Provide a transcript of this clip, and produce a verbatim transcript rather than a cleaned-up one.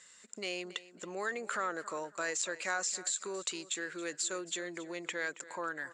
named The Morning Chronicle by a sarcastic schoolteacher who had sojourned a winter at the corner.